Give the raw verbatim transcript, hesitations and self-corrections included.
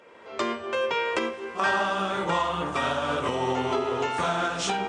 I want that old-fashioned